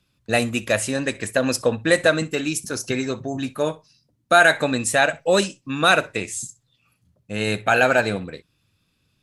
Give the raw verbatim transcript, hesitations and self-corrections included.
la indicación de que estamos completamente listos, querido público, para comenzar hoy martes. Eh, palabra de hombre.